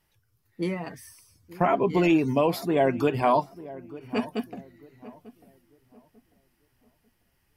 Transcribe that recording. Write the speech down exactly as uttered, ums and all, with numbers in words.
Yes. Probably yes. mostly our good health.